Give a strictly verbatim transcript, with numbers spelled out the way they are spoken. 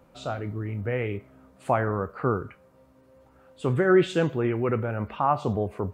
side of Green Bay fire occurred. So very simply, it would have been impossible for